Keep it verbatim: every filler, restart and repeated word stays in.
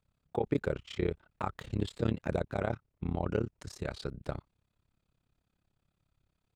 کوپِیکر چھےٚ اکھ ہندوستٲنی اداکارہ، ماڈل تہٕ سیاست دان۔